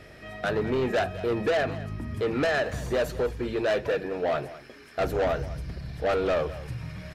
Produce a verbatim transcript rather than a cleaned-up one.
And it means that in them, in man, they are supposed to be united in one, as one, one love.